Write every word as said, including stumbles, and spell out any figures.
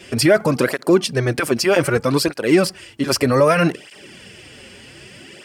ofensiva contra el head coach de mente ofensiva, enfrentándose entre ellos y los que no lo ganan.